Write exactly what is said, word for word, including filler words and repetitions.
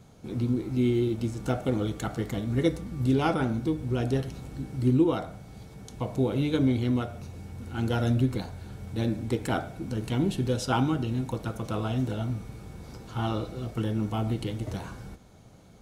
di, di, ditetapkan oleh K P K. Mereka dilarang untuk belajar di luar Papua. Ini kan menghemat anggaran juga dan dekat. Dan kami sudah sama dengan kota-kota lain dalam hal pelayanan publik yang kita